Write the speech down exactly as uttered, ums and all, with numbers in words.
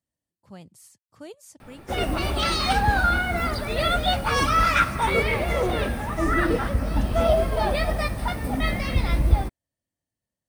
Quince. Quince brings